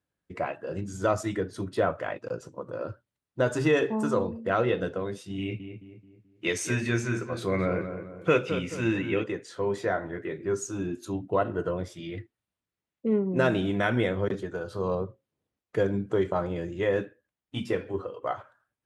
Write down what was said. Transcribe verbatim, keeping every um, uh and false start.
改的，你只知道是一个助教改的什么的。那这些这种表演的东西，也是就是怎么说呢？课题是有点抽象，有点就是主观的东西。嗯，那你难免会觉得说跟对方有一些意见不合吧？